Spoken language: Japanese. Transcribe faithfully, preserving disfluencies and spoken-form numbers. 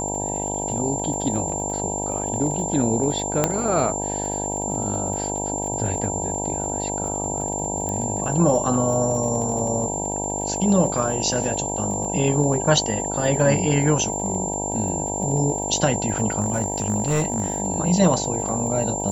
医療機器のそうか医療機器の卸からあ在宅でっていう話か。なるほどね。あでもあのー、次の会社ではちょっとあの英語を生かして海外営業職をしたいというふうに考えているので、うんうんまあ、以前はそういう考えだったん